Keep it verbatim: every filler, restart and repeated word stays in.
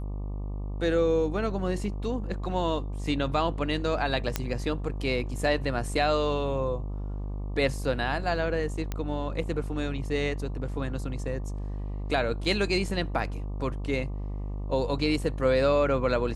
Pero bueno, como decís tú, es como si nos vamos poniendo a la clasificación porque quizás es demasiado personal a la hora de decir como este perfume es unisex o este perfume no es unisex. Claro, ¿qué es lo que dice el empaque? Porque, o, o qué dice el proveedor o por la publicidad